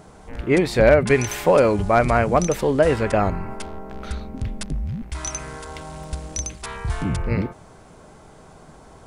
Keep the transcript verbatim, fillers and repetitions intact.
You, sir, have been foiled by my wonderful laser gun. Hmm.